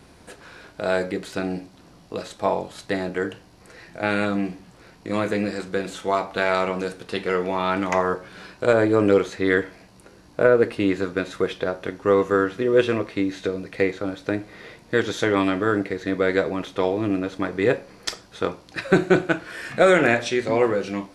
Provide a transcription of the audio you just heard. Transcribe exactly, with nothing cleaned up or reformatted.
uh, Gibson Les Paul Standard. Um, the only thing that has been swapped out on this particular one are, uh, you'll notice here, uh, the keys have been switched out to Grover's. The original key's still in the case on this thing. Here's the serial number in case anybody got one stolen, and this might be it. So, other than that, she's all original.